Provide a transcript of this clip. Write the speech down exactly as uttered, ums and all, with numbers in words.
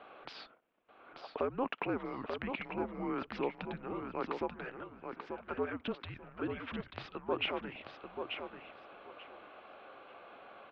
I'm not clever at speaking long words after dinner, like some men, and I have just eaten many fruits and much honey, and much honey.